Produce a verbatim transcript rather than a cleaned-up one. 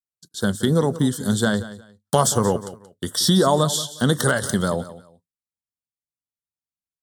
zijn vinger ophief en zei: pas erop, ik zie alles en ik krijg je wel.